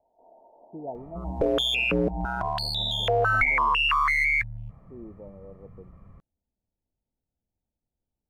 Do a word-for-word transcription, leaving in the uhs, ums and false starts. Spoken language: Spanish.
Sí, hay una manera de sí, bueno, de repente.